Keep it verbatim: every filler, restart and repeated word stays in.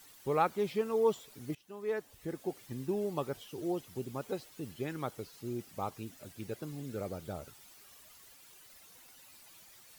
پُلاکیشن اوس وشنویت فرقُک ہندو مگر سُہ اوس بدھ متس تہٕ جین متس سۭتۍ باقی عقیدتن ہُنٛد روادار۔